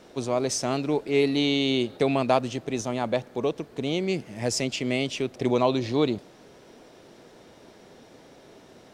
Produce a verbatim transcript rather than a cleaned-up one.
O Alessandro, ele tem um mandado de prisão em aberto por outro crime. Recentemente, o Tribunal do Júri